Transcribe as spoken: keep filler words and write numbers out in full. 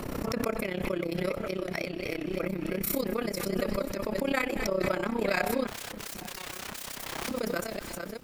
porque en el colegio, el, el, el, por ejemplo, el fútbol es un deporte popular y todos van a jugar fútbol, pues vas a